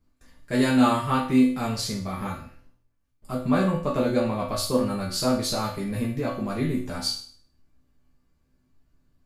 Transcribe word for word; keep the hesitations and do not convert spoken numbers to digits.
Kaya nahati ang simbahan. At mayroon pa talagang mga pastor na nagsabi sa akin na hindi ako maliligtas.